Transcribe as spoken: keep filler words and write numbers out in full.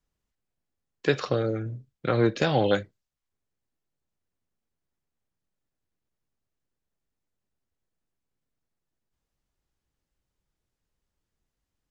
Peut-être euh, l'Angleterre en vrai.